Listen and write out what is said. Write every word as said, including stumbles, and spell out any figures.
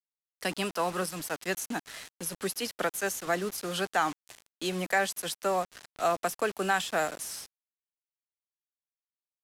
каким-то образом, соответственно, запустить процесс эволюции уже там. И мне кажется, что поскольку наша